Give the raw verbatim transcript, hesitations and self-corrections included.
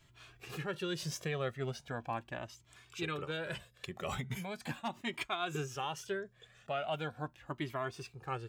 Congratulations, Taylor, if you listen to our podcast. Check you know, the keep going. Most common cause is zoster, but other her- herpes viruses can cause